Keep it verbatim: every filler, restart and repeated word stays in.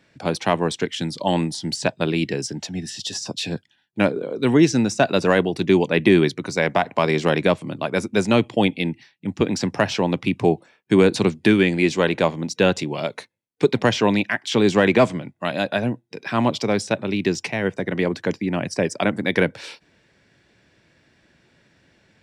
imposed travel restrictions on some settler leaders. And to me, this is just such a, you know, the reason the settlers are able to do what they do is because they are backed by the Israeli government. Like there's there's no point in in putting some pressure on the people who are sort of doing the Israeli government's dirty work. Put the pressure on the actual Israeli government, right? I, I don't. How much do those settler leaders care if they're going to be able to go to the United States? I don't think they're going to